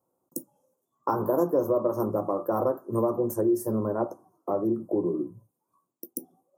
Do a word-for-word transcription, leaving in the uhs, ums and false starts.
Encara que es va presentar pel càrrec, no va aconseguir ser nomenat edil curul.